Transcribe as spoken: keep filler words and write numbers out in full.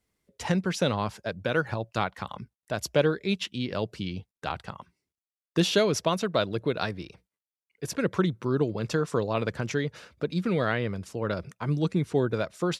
ten percent off at better help dot com. That's better help dot com. This show is sponsored by Liquid I V. It's been a pretty brutal winter for a lot of the country, but even where I am in Florida, I'm looking forward to that first